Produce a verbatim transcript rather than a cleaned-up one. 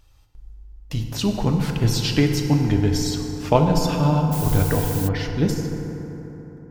Die Zukunft ist stets ungewiss, volles Haar oder doch nur Spliss?